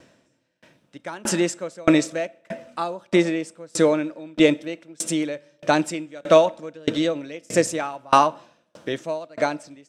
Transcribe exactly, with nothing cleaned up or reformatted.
Die ganze Diskussion ist weg, auch diese Diskussionen um die Entwicklungsziele. Dann sind wir dort, wo die Regierung letztes Jahr war, bevor der ganzen Diskussion